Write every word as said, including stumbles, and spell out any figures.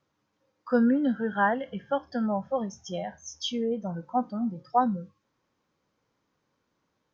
Commune rurale et fortement forestière située dans le canton des Trois Monts.